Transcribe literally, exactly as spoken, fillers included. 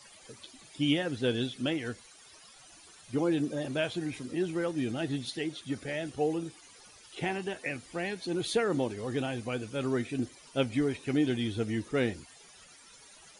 Kiev, that is, mayor, joined ambassadors from Israel, the United States, Japan, Poland, Canada, and France in a ceremony organized by the Federation of Jewish Communities of Ukraine.